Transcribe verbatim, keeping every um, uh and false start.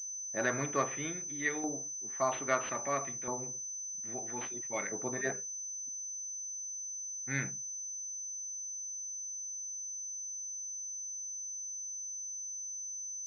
Ela é muito afim e eu faço gato-sapato, então vou, vou sair fora. Eu poderia. Hum,